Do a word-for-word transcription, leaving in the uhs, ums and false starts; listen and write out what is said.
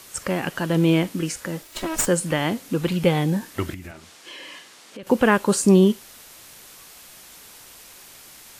akademie blízké ČSSD. Dobrý den. Dobrý den. Jakub Rákosník